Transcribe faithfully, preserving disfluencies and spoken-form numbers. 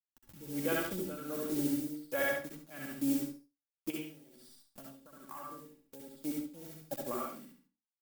The reductions are normally used directly and reduce gains from other restrictions apply.